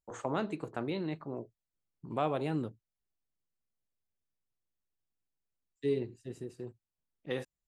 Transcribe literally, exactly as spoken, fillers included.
o románticos también, es como va variando. Sí, sí, sí, sí.